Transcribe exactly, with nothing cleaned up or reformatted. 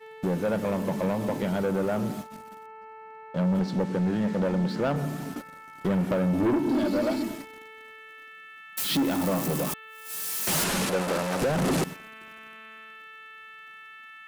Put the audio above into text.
Di antara kelompok-kelompok yang ada dalam yang menisbatkan dirinya ke dalam Islam, yang paling buruknya adalah Syiah Rafidhah. Dan ada